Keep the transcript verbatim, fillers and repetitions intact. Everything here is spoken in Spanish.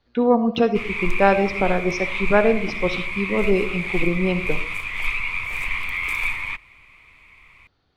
tuvo muchas dificultades para desactivar el dispositivo de encubrimiento.